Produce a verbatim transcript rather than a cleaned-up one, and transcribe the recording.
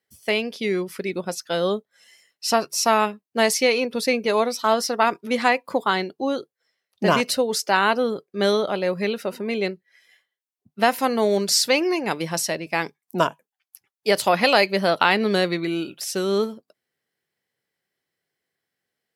thank you, fordi du har skrevet. Så, så når jeg siger en plus en giver otteogtredive, så er det bare, vi har ikke kunne regne ud, da Nej. vi to startede med at lave Helle for familien, hvad for nogle svingninger vi har sat i gang. Nej. Jeg tror heller ikke, vi havde regnet med, at vi ville sidde